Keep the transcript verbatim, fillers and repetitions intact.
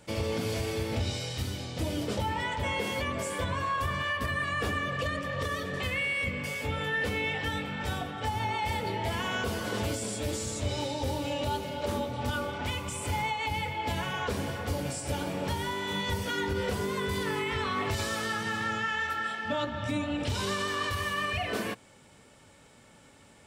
Maging